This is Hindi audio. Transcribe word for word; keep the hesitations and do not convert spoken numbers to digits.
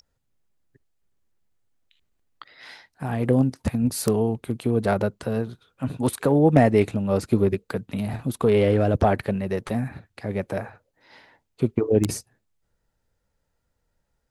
आई डोंट थिंक सो, क्योंकि वो ज़्यादातर उसका वो मैं देख लूँगा, उसकी कोई दिक्कत नहीं है, उसको एआई वाला पार्ट करने देते हैं, क्या कहता है? क्योंकि वो रिस